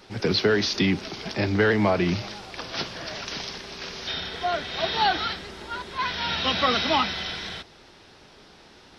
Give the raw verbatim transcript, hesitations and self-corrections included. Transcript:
It was very steep and very muddy. Come on, come on.